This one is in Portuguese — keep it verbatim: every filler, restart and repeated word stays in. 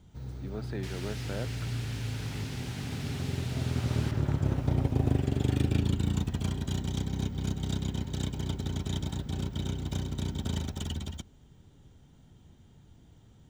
E você, jogou essa época?